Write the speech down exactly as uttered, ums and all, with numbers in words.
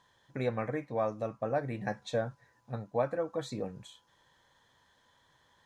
Complir amb el ritual del pelegrinatge en quatre ocasions.